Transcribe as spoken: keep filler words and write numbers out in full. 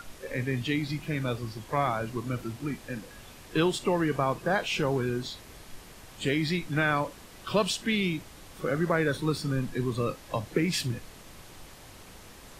and then Jay-Z came as a surprise with Memphis Bleak. And ill story about that show is Jay-Z. Now, Club Speed, for everybody that's listening, it was a, a basement.